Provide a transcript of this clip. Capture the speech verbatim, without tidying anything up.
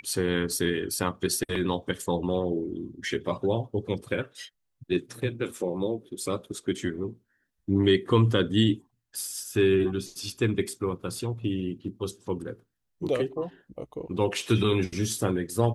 c'est, c'est, c'est un P C non performant ou je sais pas quoi. Au contraire, il est très performant, tout ça, tout ce que tu veux. Mais comme tu as dit, c'est le système d'exploitation qui, qui pose problème. OK? D'accord, d'accord. Donc, je te donne juste un exemple.